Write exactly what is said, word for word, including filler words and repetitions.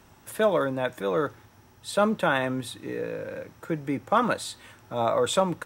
filler, and that filler sometimes uh, could be pumice uh, or some